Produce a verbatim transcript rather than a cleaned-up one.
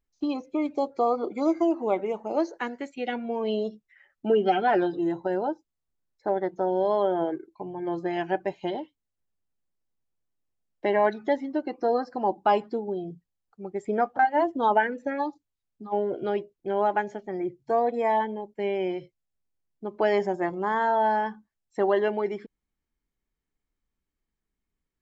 Sí, es que ahorita todo, yo dejé de jugar videojuegos, antes sí era muy, muy dada a los videojuegos, sobre todo como los de R P G, pero ahorita siento que todo es como pay to win, como que si no pagas, no avanzas, no, no, no avanzas en la historia, no te, no puedes hacer nada, se vuelve muy difícil.